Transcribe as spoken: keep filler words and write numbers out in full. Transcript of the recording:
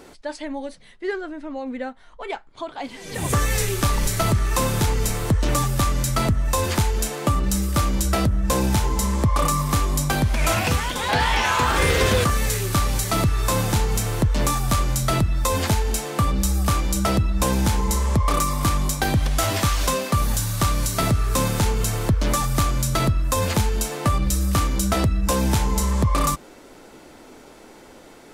Das ist Helmoritz. Wir sehen uns auf jeden Fall morgen wieder. Und ja, haut rein.